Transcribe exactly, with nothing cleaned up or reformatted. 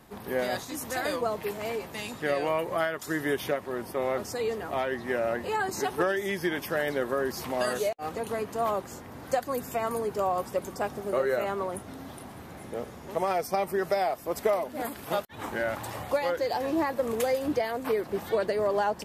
Yeah. Yeah, she's very well behaved. Thank you. Yeah, well, I had a previous shepherd, so I. Oh, so you know. I yeah. Yeah, it's very easy to train. They're very smart. Yeah, they're great dogs. Definitely family dogs. They're protective of oh, their yeah. family. Yep. Come on, it's time for your bath. Let's go. Yeah. yeah. Granted, but, I mean, had them laying down here before they were allowed to